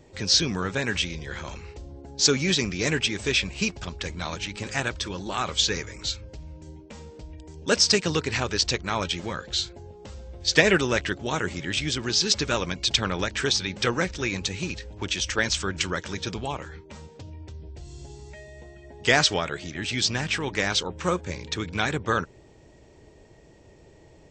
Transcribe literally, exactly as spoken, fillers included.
consumer of energy in your home. So using the energy-efficient heat pump technology can add up to a lot of savings. Let's take a look at how this technology works. Standard electric water heaters use a resistive element to turn electricity directly into heat, which is transferred directly to the water. Gas water heaters use natural gas or propane to ignite a burner.